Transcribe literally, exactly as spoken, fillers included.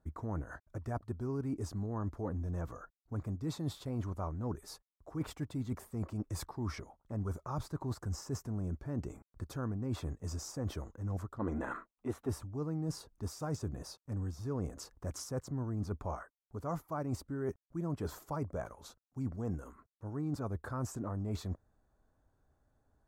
every corner, adaptability is more important than ever. When conditions change without notice, quick strategic thinking is crucial, and with obstacles consistently impending, determination is essential in overcoming them. It's this willingness, decisiveness, and resilience that sets Marines apart. With our fighting spirit, we don't just fight battles, we win them. Marines are the constant our nation